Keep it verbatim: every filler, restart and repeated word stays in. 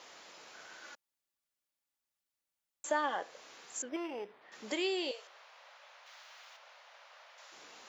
Сад, свет, дрель.